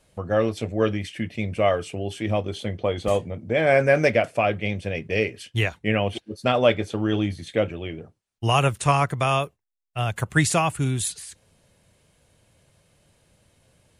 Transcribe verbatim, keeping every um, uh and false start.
regardless of where these two teams are. So we'll see how this thing plays out. And then, and then they got five games in eight days. Yeah. You know, so it's not like it's a real easy schedule either. A lot of talk about uh, Kaprizov, who's